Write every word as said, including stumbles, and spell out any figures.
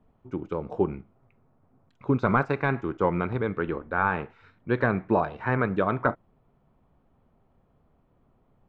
จู่โจมคุณคุณสามารถใช้การจู่โจมนั้นให้เป็นประโยชน์ได้ด้วยการปล่อยให้มันย้อนกลับ